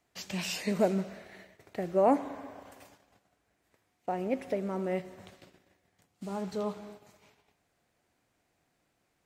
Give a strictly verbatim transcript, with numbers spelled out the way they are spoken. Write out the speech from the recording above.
Straszyłem tego. Fajnie, tutaj mamy bardzo